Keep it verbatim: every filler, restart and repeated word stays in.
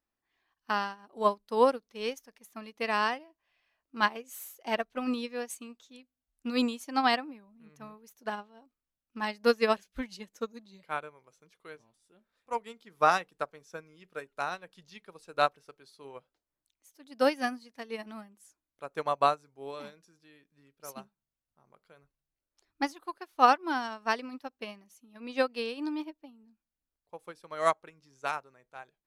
a o autor, o texto, a questão literária, mas era para um nível, assim, que no início não era o meu. Então Uhum. eu estudava mais de doze horas por dia, todo dia. Caramba, bastante coisa. Nossa. Pra alguém que vai, que tá pensando em ir pra Itália, que dica você dá pra essa pessoa? Estude dois anos de italiano antes. Pra ter uma base boa É. antes de, de ir pra lá. Sim. Ah, bacana. Mas de qualquer forma, vale muito a pena, assim. Eu me joguei e não me arrependo. Qual foi seu maior aprendizado na Itália?